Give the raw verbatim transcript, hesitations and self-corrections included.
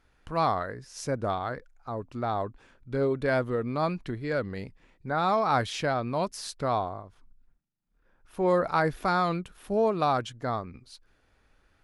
"Prize," said I, out loud, though there were none to hear me, "now I shall not starve." For I found four large guns.